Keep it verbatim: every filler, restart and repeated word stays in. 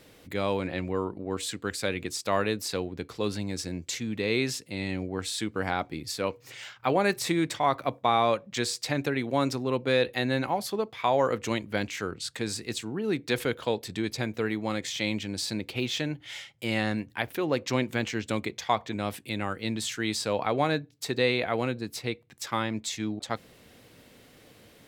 go, and, and we're we're super excited to get started. So the closing is in two days, and we're super happy. So I wanted to talk about just ten thirty-ones a little bit, and then also the power of joint ventures, because it's really difficult to do a ten thirty-one exchange in a syndication, and I feel like joint ventures don't get talked enough in our industry. So I wanted today, I wanted to take the time to talk